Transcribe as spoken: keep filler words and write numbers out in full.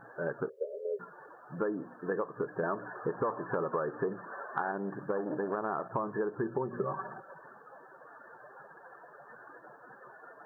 uh, they they got the touchdown, they started celebrating, and they, they ran out of time to get a two-pointer off.